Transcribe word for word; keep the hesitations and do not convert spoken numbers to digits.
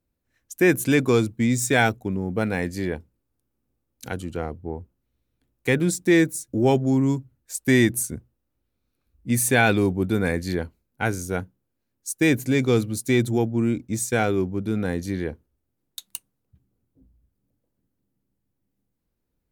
Steeti Lagos bụ isi akụ na ụba Naịjirịa. Ajụjụ abụọ. Kedu steeti ghọgburu steeti isi ala obodo Naịjirịa? Azịza: Steeti Lagos bụ steeti ghọgburu isi ala obodo Naịjirịa.